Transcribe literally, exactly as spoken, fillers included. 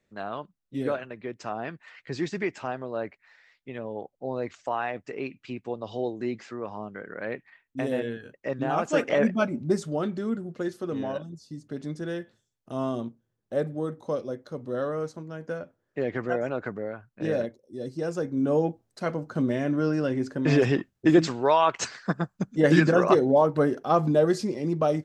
now. Yeah. You got in a good time. Because there used to be a time where like, you know, only like five to eight people in the whole league threw a hundred, right? And yeah, then, yeah. and now yeah, it's like, like everybody. This one dude who plays for the yeah. Marlins, he's pitching today. Um, Edward like Cabrera or something like that. Yeah, Cabrera. I know Cabrera. Yeah. yeah, yeah. He has like no type of command really. Like his command. Yeah, he, he gets rocked. yeah, he, he does rocked. get rocked, but I've never seen anybody